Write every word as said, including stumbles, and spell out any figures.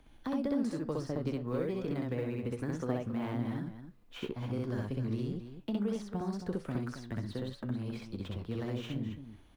I don't suppose I did word it in a very business-like manner, she added laughingly, in response to Frank Spencer's amazed ejaculation.